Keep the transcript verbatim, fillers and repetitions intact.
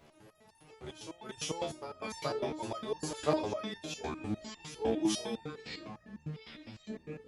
Пришел, пришел, поставил, помолился, помолился, ушел.